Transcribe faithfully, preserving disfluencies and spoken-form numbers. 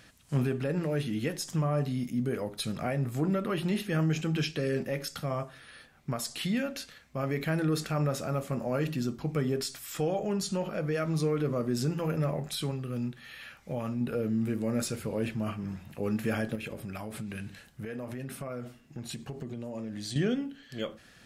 Und wir blenden euch jetzt mal die eBay-Auktion ein. Wundert euch nicht, wir haben bestimmte Stellen extra maskiert, weil wir keine Lust haben, dass einer von euch diese Puppe jetzt vor uns noch erwerben sollte, weil wir sind noch in der Auktion drin und ähm, wir wollen das ja für euch machen und wir halten euch auf dem Laufenden. Wir werden auf jeden Fall uns die Puppe genau analysieren. Ja.